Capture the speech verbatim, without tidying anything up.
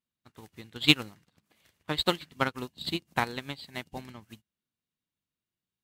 το οποίο είναι το Zero Land. Ευχαριστώ όλους για την παρακολούθηση. Τα λέμε σε ένα επόμενο βίντεο.